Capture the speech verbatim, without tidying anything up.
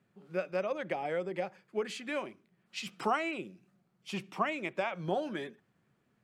that, that other guy or the guy, what is she doing? She's praying. She's praying at that moment.